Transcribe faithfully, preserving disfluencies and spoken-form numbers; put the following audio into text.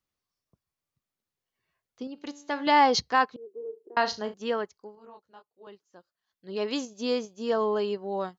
Ты не представляешь, как мне было страшно делать кувырок на кольцах, но я везде сделала его.